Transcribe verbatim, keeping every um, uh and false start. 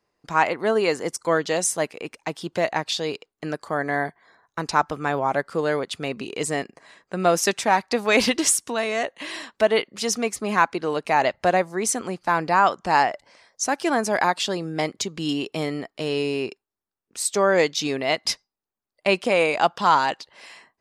pot. It really is. It's gorgeous. Like it, I keep it actually in the corner on top of my water cooler, which maybe isn't the most attractive way to display it, but it just makes me happy to look at it. But I've recently found out that succulents are actually meant to be in a storage unit, aka a pot,